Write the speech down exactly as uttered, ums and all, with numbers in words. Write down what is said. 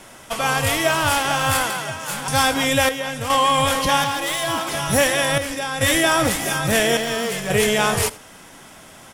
قبیله نوکریم، هیدریم، هیدریم